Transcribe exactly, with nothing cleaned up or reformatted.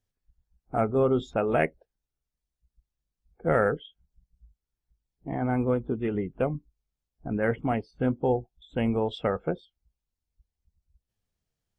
I'll go to select curves, and I'm going to delete them. And there's my simple single surface.